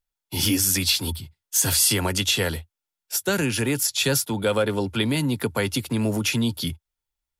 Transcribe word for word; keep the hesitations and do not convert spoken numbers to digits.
Язычники, совсем одичали. Старый жрец часто уговаривал племянника пойти к нему в ученики.